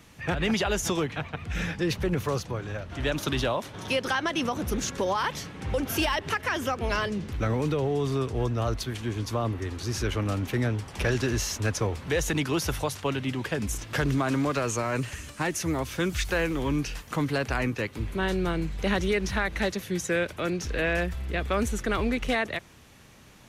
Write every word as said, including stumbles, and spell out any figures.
Da nehme ich alles zurück. Ich bin eine Frostbeule, ja. Wie wärmst du dich auf? Ich gehe dreimal die Woche zum Sport und ziehe Alpaka-Socken an. Lange Unterhose und halt zwischendurch ins Warme gehen. Du siehst ja schon an den Fingern, Kälte ist nicht so. Wer ist denn die größte Frostbeule, die du kennst? Könnte meine Mutter sein. Heizung auf fünf stellen und komplett eindecken. Mein Mann, der hat jeden Tag kalte Füße und äh, ja, bei uns ist es genau umgekehrt.